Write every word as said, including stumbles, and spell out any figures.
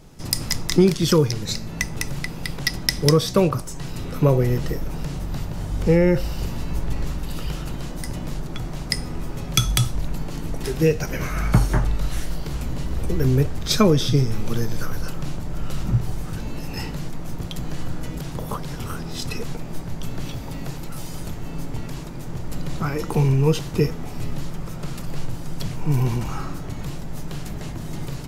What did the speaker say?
人気商品でした。おろしとんかつ、卵入れて、えー、これで食べます。これめっちゃ美味しいね、これで食べたら。でね、こういう風にして、はい、こんのして、うん。